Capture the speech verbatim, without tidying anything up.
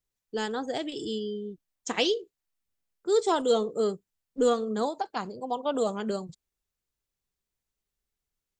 là nó dễ bị cháy. Cứ cho đường, ừ, đường nấu tất cả những cái món có đường là đường